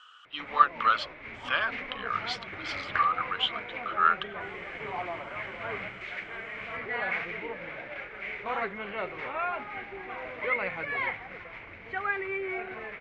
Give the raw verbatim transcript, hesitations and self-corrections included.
You weren't present then, dearest. Missus Vaughn originally concurred.